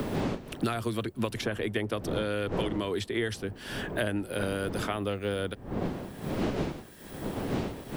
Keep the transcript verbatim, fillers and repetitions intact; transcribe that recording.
Nou ja, goed, wat ik, wat ik zeg, ik denk dat uh, Podimo is de eerste. En uh, er gaan er... Uh,